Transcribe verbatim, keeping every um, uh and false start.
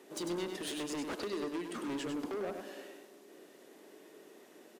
dix minutes, je les ai écoutés, les adultes ou les jeunes pros, là.